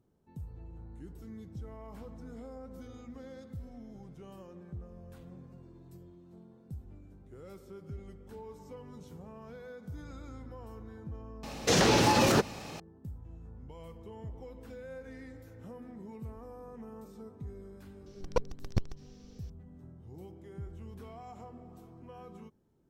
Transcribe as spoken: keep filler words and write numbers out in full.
कितनी चाहत है दिल में तू जानना, कैसे दिल को समझाए दिल मानना। बातों को तेरी हम भुला ना सके, होके जुदा हम ना जुदा।